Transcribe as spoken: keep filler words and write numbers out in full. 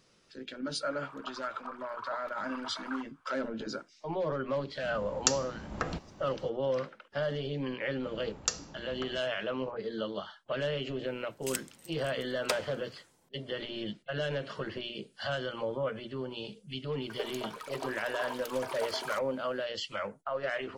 تلك المسألة، وجزاكم الله تعالى عن المسلمين خير الجزاء. أمور الموتى وأمور القبور هذه من علم الغيب الذي لا يعلمه إلا الله، ولا يجوز أن نقول فيها إلا ما ثبت بالدليل، فلا ندخل في هذا الموضوع بدون بدون دليل يدل على أن الموتى يسمعون أو لا يسمعون أو يعرفون